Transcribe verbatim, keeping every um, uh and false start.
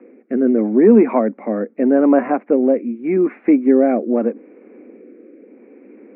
and then the really hard part, and then I'm going to have to let you figure out what it